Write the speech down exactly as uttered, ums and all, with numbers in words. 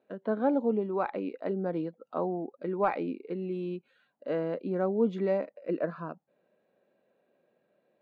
تغلغل الوعي المريض أو الوعي اللي يروج له الإرهاب.